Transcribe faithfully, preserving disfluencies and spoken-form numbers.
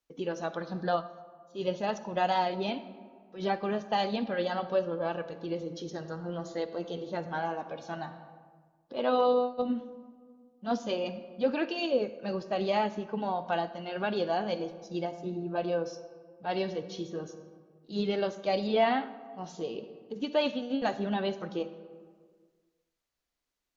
repetir. O sea, por ejemplo, si deseas curar a alguien, pues ya curaste a alguien, pero ya no puedes volver a repetir ese hechizo. Entonces, no sé, puede que elijas mal a la persona. Pero, no sé, yo creo que me gustaría así como para tener variedad, elegir así varios, varios hechizos. Y de los que haría, no sé, es que está difícil así una vez porque